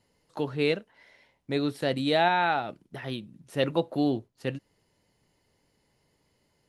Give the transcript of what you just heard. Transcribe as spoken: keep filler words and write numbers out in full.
Coger, me gustaría ay, ser Goku, ser